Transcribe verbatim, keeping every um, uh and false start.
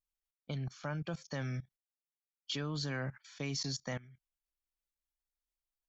In front of them, Djoser faces them.